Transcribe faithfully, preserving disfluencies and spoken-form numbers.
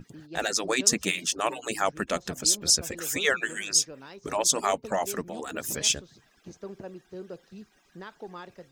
and as a way to gauge not only how productive a specific fee earner is, but also how profitable and efficient.